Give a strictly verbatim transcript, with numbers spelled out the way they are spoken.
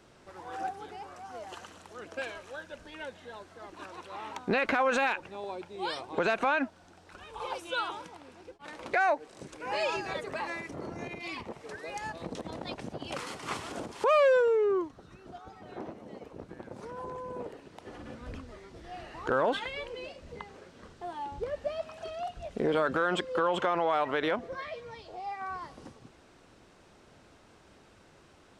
Where'd the peanut shells come from, John? Nick, how was that? I have no idea. Was that fun? Awesome! Go! Hey, you guys are back. Hurry up. All thanks to you. Woo! Girls? Hello. Here's our Girls, Girls Gone Wild video.